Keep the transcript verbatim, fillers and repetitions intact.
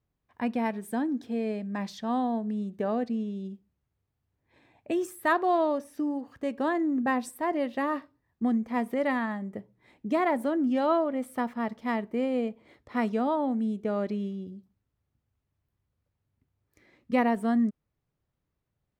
اگر زان که مشامی داری. ای صبا سوختگان بر سر ره منتظرند، گر از آن یار سفر کرده پیامی داری. گر از آن